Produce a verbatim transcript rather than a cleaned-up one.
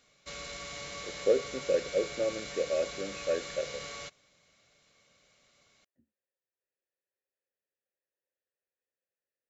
Es folgten bald Aufnahmen für Radio und Schallplatte.